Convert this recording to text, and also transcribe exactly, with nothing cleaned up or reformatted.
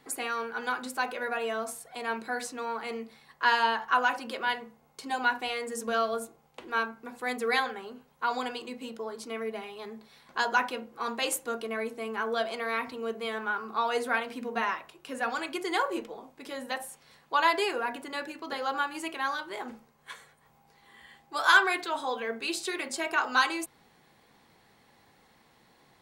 Sound. I'm not just like everybody else, and I'm personal, and uh, I like to get my to know my fans as well as my, my friends around me. I want to meet new people each and every day, and I like it on Facebook and everything. I love interacting with them. I'm always writing people back because I want to get to know people, because that's what I do. I get to know people, they love my music, and I love them. Well, I'm Rachel Holder. Be sure to check out my new